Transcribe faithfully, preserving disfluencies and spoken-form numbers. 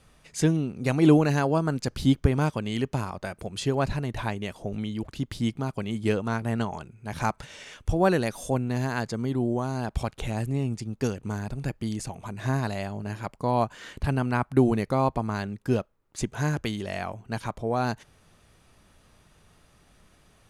ซึ่งยังไม่รู้นะฮะว่ามันจะพีคไปมากกว่านี้หรือเปล่าแต่ผมเชื่อว่าถ้าในไทยเนี่ยคงมียุคที่พีคมากกว่านี้เยอะมากแน่นอนนะครับเพราะว่าหลายๆคนนะฮะอาจจะไม่รู้ว่าพอดแคสต์เนี่ยจริงๆเกิดมาตั้งแต่ปีสองพันห้าแล้วนะครับก็ถ้านับๆดูเนี่ยก็ประมาณเกือบสิบห้าปีแล้วนะครับเพราะว่า